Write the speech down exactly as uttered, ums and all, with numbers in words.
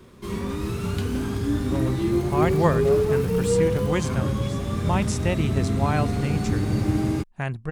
Hard work and the pursuit of wisdom might steady his wild nature and bring